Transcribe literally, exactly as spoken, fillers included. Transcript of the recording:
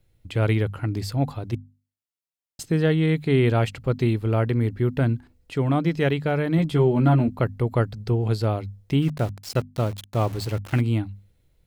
ਜਾਰੀ ਰੱਖਣ ਦੀ ਸਹੁੰ ਖਾਧੀ। ਦੱਸਦੇ ਜਾਈਏ ਕਿ ਰਾਸ਼ਟਰਪਤੀ ਵਲਾਡੀਮੀਰ ਪੁਟਿਨ ਚੋਣਾਂ ਦੀ ਤਿਆਰੀ ਕਰ ਰਹੇ ਨੇ ਜੋ ਉਹਨਾਂ ਨੂੰ ਘੱਟੋ ਘੱਟ ਦੋ ਹਜ਼ਾਰ ਤੀਹ ਤੱਕ ਸੱਤਾ 'ਚ ਕਾਬਜ਼ ਰੱਖਣਗੀਆਂ।